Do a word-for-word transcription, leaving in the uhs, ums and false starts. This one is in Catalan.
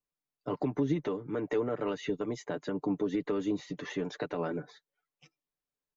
El compositor manté una relació d'amistats amb compositors i institucions catalanes.